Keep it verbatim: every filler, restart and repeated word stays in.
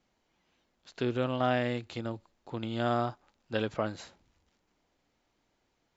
Studioline Kinokuniya Delifrance